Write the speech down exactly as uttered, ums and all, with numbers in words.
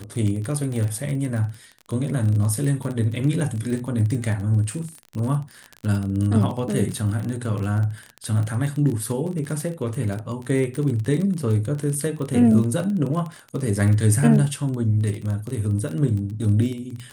thì các doanh nghiệp sẽ như là có nghĩa là nó sẽ liên quan đến, em nghĩ là liên quan đến tình cảm hơn một chút, đúng không? Là Ừ, họ có thể ừ, chẳng hạn như kiểu là chẳng hạn tháng này không đủ số thì các sếp có thể là ok, cứ bình tĩnh, rồi các thứ- sếp có thể ừ, hướng dẫn, đúng không? Có thể dành thời gian ra ừ, cho mình để mà có thể hướng dẫn mình đường đi